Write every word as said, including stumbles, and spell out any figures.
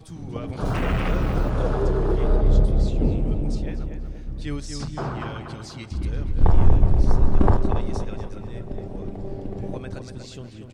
Tout avant tout les science-fiction ancienne, qui est aussi, euh, qui est aussi éditeur, qui euh, a travaillé ces dernières années pour, pour remettre à disposition du